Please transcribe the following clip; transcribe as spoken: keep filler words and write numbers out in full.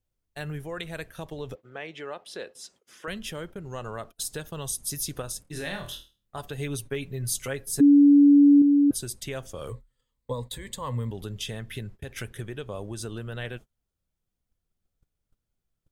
And we've already had a couple of major upsets. French Open runner-up Stefanos Tsitsipas is out after he was beaten in straight sets versus Tiafoe, while two-time Wimbledon champion Petra Kvitova was eliminated.